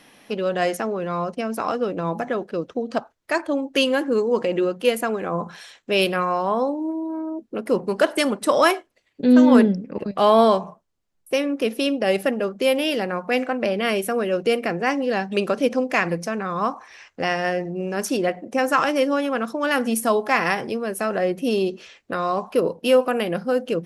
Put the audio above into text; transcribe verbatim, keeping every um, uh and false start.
cái đứa đấy, xong rồi nó theo dõi rồi nó bắt đầu kiểu thu thập các thông tin các thứ của cái đứa kia, xong rồi nó về nó nó kiểu nó cất riêng một chỗ ấy. Ừ. Xong rồi Ui. ờ xem cái phim đấy phần đầu tiên ấy là nó quen con bé này, xong rồi đầu tiên cảm giác như là mình có thể thông cảm được cho nó, là nó chỉ là theo dõi thế thôi nhưng mà nó không có làm gì xấu cả, nhưng mà sau đấy thì nó kiểu yêu con này, nó hơi kiểu